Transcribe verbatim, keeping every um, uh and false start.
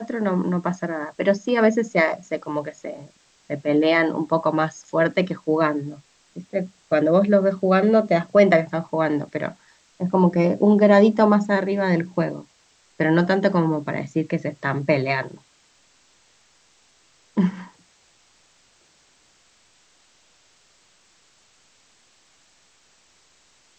no, no pasa nada. Pero sí a veces se, se como que se, se pelean un poco más fuerte que jugando. ¿Viste? Cuando vos los ves jugando te das cuenta que están jugando, pero es como que un gradito más arriba del juego. Pero no tanto como para decir que se están peleando.